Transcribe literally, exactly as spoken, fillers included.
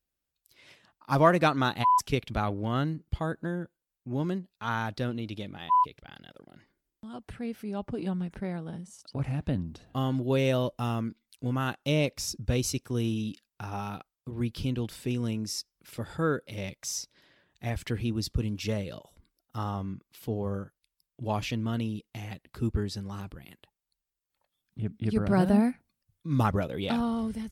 I've already gotten my ass kicked by one partner woman. I don't need to get my ass kicked by another one. Well, I'll pray for you. I'll put you on my prayer list. What happened? Um. Well. Um. Well, my ex basically uh rekindled feelings for her ex after he was put in jail um for washing money at Cooper's and Lie Brand. Your, your, your brother? brother? My brother, yeah. Oh, that's